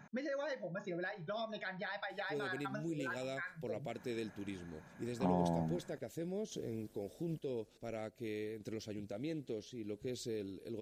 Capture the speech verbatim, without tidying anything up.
ไม่ใช่ว่าให้ผมมาเสียเวลาอีกรอบในการย้ายไปย้ายมา puede venir muy ligada por la parte del turismo y desde luego esta apuesta que hacemos en conjunto para que entre los ayuntamientos y lo que es el, el